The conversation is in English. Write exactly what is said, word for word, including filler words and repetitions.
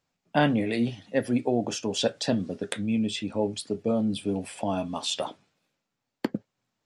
Annually, every August or September, the community holds the Burnsville Fire Muster.